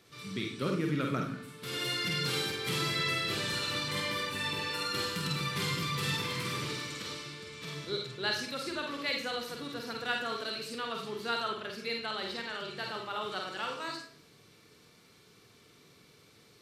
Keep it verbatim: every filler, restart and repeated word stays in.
Victòria Vilaplana. La situació de bloqueig de l'Estatut ha centrat el tradicional esmorzar del president de la Generalitat al Palau de Pedralbes